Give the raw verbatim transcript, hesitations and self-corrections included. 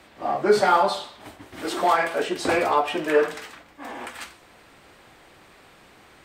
Uh, this house, this client, I should say, optioned in.